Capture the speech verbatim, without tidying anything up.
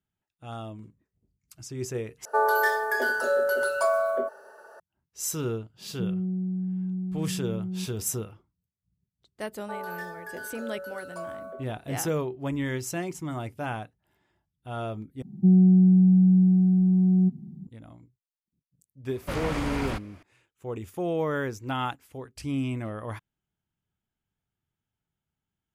Um, so you say 是是不是是是 That's only nine words. It seemed like more than nine. Yeah, and yeah. so when you're saying something like that, um, you, you know, the forty and forty-four is not fourteen or, or